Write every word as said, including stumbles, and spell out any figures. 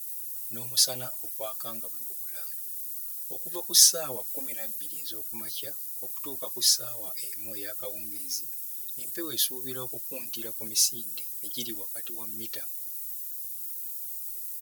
n'omusana okwaka nga bwe gubula. Okuva ku ssaawa kkumi na bbiri ez'okumakya okutuuka ku ssaawa emu ey'akawungeezi, empewo esuubira okukuntira ku misinde egiri wakati wa mita